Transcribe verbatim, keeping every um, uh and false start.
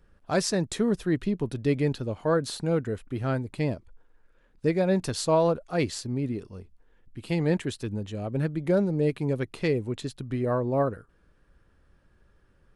I sent two or three people to dig into the hard snowdrift behind the camp. They got into solid ice immediately, became interested in the job, and have begun the making of a cave which is to be our larder.